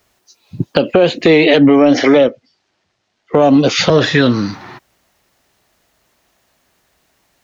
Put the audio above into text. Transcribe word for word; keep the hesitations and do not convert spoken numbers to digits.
The first day everyone slept from exhaustion.